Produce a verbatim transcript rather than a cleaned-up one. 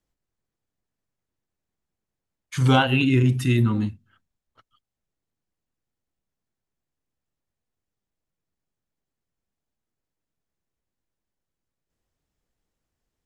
Tu vas hé- hériter, non mais.